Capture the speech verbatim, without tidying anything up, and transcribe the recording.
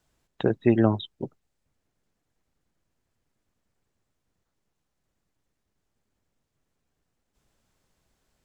Entonces silence pour.